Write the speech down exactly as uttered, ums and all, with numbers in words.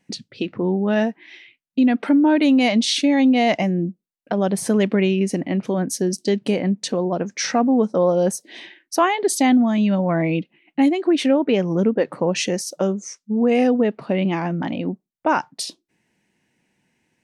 people were, you know, promoting it and sharing it, and a lot of celebrities and influencers did get into a lot of trouble with all of this. So I understand why you are worried. And I think we should all be a little bit cautious of where we're putting our money. But